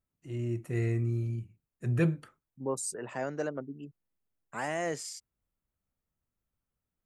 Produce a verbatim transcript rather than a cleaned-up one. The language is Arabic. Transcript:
ايه تاني؟ الدب. بص الحيوان ده لما بيجي. عاش.